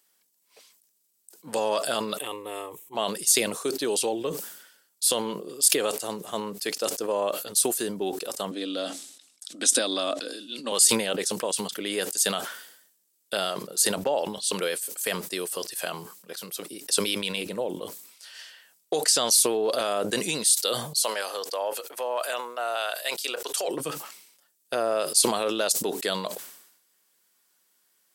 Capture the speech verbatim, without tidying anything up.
var en, en man i sen sjuttio-årsålder som skrev att han, han tyckte att det var en så fin bok att han ville beställa några signerade exemplar som man skulle ge till sina, um, sina barn som då är femtio och fyrtiofem, liksom, som, som är i min egen ålder. Och sen så uh, den yngste som jag har hört av var en, uh, en kille på tolv uh, som hade läst boken